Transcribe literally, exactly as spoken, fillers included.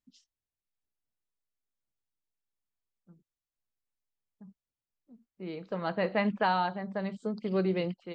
Sì, insomma, se- senza, senza nessun tipo di pensiero.